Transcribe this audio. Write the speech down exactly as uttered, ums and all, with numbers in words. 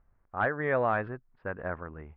"I realize it," said Everly.